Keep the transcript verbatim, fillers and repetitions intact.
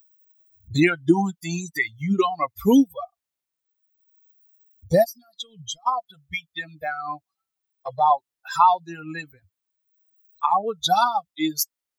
they're doing things that you don't approve of. That's not your job to beat them down about how they're living. Our job is